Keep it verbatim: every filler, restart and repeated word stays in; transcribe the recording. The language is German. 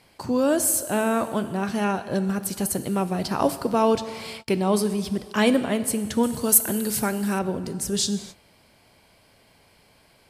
Kurs äh, und nachher ähm, hat sich das dann immer weiter aufgebaut, genauso wie ich mit einem einzigen Turnkurs angefangen habe und inzwischen